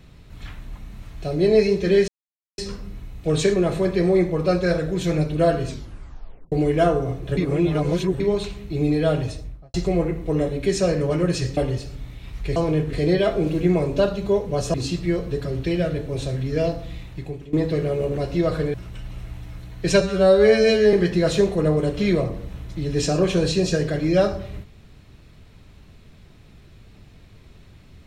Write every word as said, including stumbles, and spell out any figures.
También es de interés por ser una fuente muy importante de recursos naturales, como el agua, recursos y minerales, así como por la riqueza de los valores estables, que genera un turismo antártico basado en el principio de cautela, responsabilidad y cumplimiento de la normativa general. Es a través de la investigación colaborativa y el desarrollo de ciencia de calidad